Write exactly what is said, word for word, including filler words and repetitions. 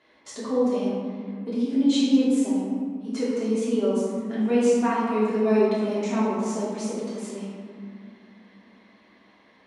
to call to him, but even as she did so he took to his heels and raced back over the road they had travelled so precipitously.